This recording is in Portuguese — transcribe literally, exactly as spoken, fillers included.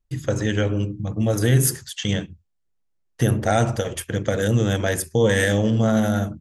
que fazia já algum- algumas vezes que tu tinha tentado, tava te preparando, né? Mas, pô, é uma